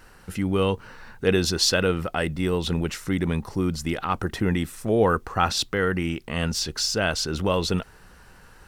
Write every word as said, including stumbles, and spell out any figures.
if you will, that is a set of ideals in which freedom includes the opportunity for prosperity and success, as well as an